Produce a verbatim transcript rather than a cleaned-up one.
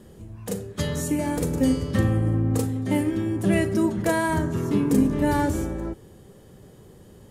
Se ha perdido entre tu casa y mi casa.